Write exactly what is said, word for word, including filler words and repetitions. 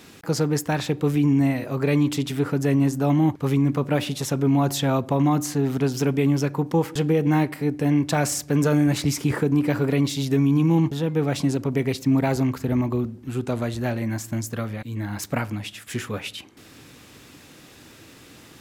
Osoby starsze powinny ograniczyć wychodzenie z domu, powinny poprosić osoby młodsze o pomoc w, w zrobieniu zakupów, żeby jednak ten czas spędzony na śliskich chodnikach ograniczyć do minimum, żeby właśnie zapobiegać tym urazom, które mogą rzutować dalej na stan zdrowia i na sprawność w przyszłości.